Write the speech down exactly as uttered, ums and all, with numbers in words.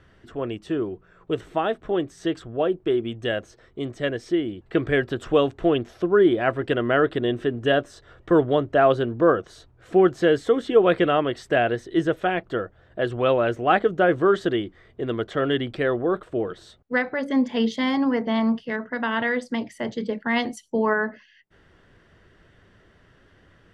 twenty-two, with five point six white baby deaths in Tennessee, compared to twelve point three African-American infant deaths per one thousand births. Ford says socioeconomic status is a factor, as well as lack of diversity in the maternity care workforce. Representation within care providers makes such a difference for